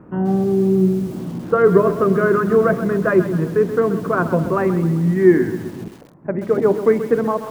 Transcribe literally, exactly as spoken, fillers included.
So Ross, I'm going on your recommendation. If this film's crap, I'm blaming you. Have you got your free cinema